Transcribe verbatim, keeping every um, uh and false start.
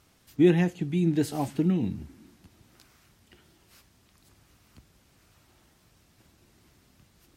Where have you been this afternoon?